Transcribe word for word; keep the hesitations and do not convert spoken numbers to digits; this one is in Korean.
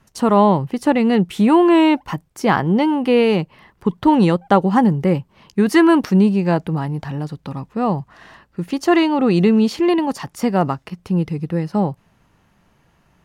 처럼 피처링은 비용을 받지 않는 게 보통이었다고 하는데 요즘은 분위기가 또 많이 달라졌더라고요. 그 피처링으로 이름이 실리는 것 자체가 마케팅이 되기도 해서